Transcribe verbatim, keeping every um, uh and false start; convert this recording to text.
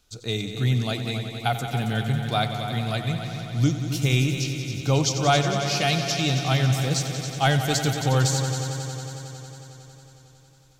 a Green Lightning, African-American, black Green Lightning, Luke Cage, Ghost Rider, Shang-Chi, and Iron Fist. Iron Fist, of course,